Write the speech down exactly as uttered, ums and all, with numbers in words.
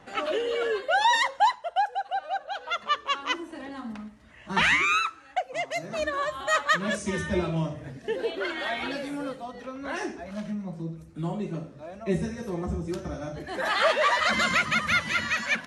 Vamos a hacer el amor. No existe el amor. Ahí nacimos nosotros, ¿no? Ahí nacimos nosotros. No, mija. Ese día tu mamá se nos iba a tragar.